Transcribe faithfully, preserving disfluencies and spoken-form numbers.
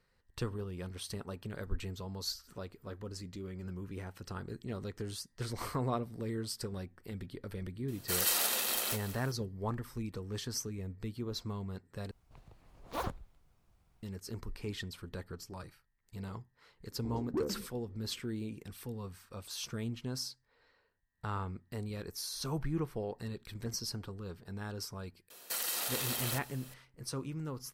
to really understand, like, you know, Edward James almost like like what is he doing in the movie half the time? It, you know, like there's there's a lot of layers to like ambigu- of ambiguity to it, and that is a wonderfully, deliciously ambiguous moment that in its implications for Deckard's life. You know, it's a moment that's full of mystery and full of of strangeness, um, and yet it's so beautiful, and it convinces him to live, and that is like, and, and that and and so even though it's